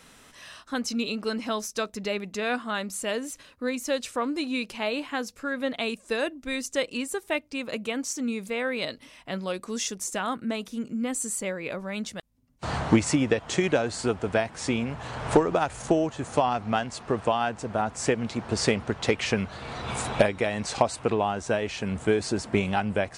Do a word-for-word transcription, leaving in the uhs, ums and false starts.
Hunter New England Health's Doctor David Durkheim says research from the U K has proven a third booster is effective against the new variant, and locals should start making necessary arrangements. We see that two doses of the vaccine for about four to five months provides about seventy percent protection against hospitalisation versus being unvaccinated.